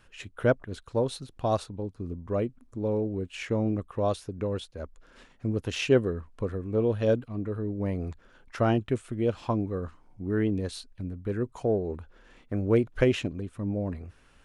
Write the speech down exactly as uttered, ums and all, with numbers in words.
She crept as close as possible to the bright glow which shone across the doorstep, and with a shiver put her little head under her wing, trying to forget hunger, weariness, and the bitter cold, and wait patiently for morning.